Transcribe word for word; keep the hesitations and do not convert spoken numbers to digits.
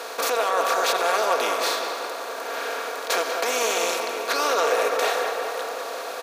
Look at our personalities. To be good.